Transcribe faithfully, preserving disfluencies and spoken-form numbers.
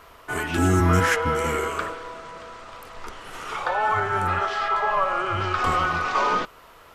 Berlin nicht mehr.